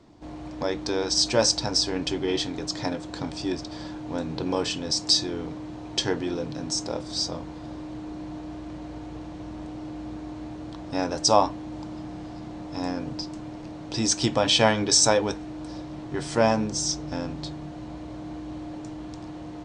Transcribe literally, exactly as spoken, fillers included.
Like the stress tensor integration gets kind of confused when the motion is too turbulent and stuff. So yeah, that's all. And please keep on sharing this site with your friends, and